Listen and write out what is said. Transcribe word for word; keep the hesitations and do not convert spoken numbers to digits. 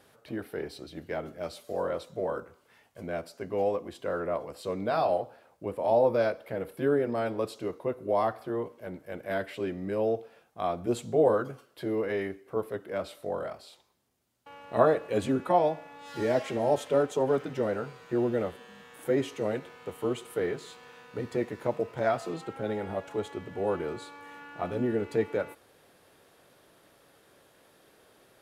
to your faces. You've got an S four S board, and that's the goal that we started out with. So now, with all of that kind of theory in mind, let's do a quick walkthrough and, and actually mill uh, this board to a perfect S four S. All right, as you recall, the action all starts over at the joiner. Here we're going to face joint the first face. May take a couple passes depending on how twisted the board is. Uh, then you're going to take that